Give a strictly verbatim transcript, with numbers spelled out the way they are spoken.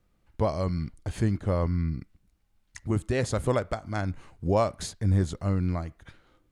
But um, I think um, with this, I feel like Batman works in his own like